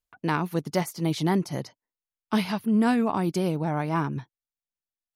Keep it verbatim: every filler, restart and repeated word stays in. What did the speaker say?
Nav with the destination entered. I have no idea where I am.